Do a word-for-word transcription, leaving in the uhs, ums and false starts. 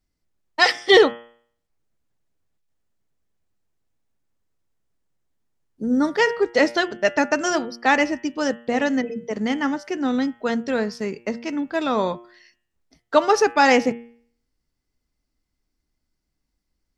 Nunca escuché, estoy tratando de buscar ese tipo de perro en el internet, nada más que no lo encuentro ese, es que nunca lo... ¿Cómo se parece?